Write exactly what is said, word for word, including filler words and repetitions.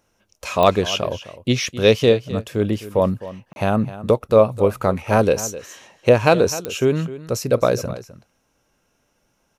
Tagesschau. Ich spreche natürlich von Herrn Doktor Wolfgang Herrles. Herr Herrles, schön, dass Sie dabei sind.